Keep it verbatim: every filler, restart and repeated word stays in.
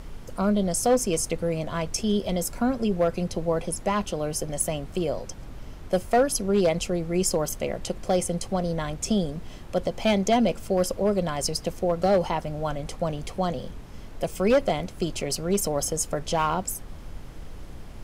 earned an associate's degree in I T, and is currently working toward his bachelor's in the same field. The first re-entry resource fair took place in twenty nineteen, but the pandemic forced organizers to forego having one in twenty twenty. The free event features resources for jobs,